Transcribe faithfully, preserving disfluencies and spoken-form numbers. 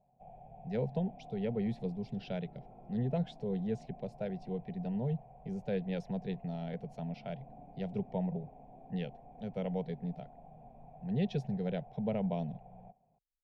Дело в том, что я боюсь воздушных шариков. Но не так, что если поставить его передо мной и заставить меня смотреть на этот самый шарик, я вдруг помру. Нет, это работает не так. Мне, честно говоря, по барабану.